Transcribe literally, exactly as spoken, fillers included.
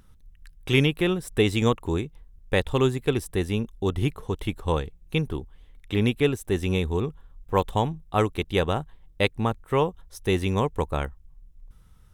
Clinical ষ্টেজিঙতকৈ pathological staging অধিক সঠিক হয়, কিন্তু ক্লিনিকেল ষ্টেজিঙেই হ'ল প্ৰথম আৰু কেতিয়াবা একমাত্ৰ ষ্টেজিঙৰ প্ৰকাৰ।